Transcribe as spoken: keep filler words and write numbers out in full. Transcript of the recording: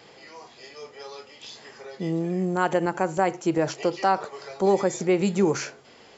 Надо наказать тебя, что так плохо себя ведешь.